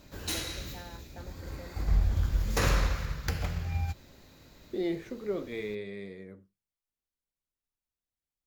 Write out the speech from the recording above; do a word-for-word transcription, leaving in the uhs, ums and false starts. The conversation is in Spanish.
ya está más presente? Eh, yo creo que